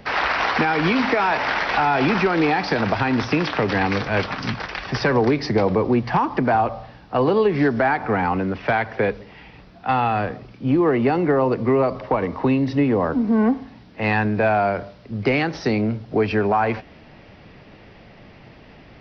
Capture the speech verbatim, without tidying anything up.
Now, you've got, uh, you joined me actually on a behind-the-scenes program uh, several weeks ago, but we talked about a little of your background and the fact that uh, you were a young girl that grew up, what, in Queens, New York, mm-hmm. and uh, dancing was your life.